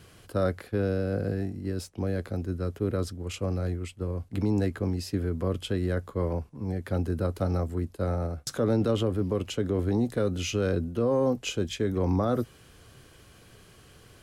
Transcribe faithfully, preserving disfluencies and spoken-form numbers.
Tak, jest moja kandydatura zgłoszona już do Gminnej Komisji Wyborczej jako kandydata na wójta. Z kalendarza wyborczego wynika, że do trzeciego marca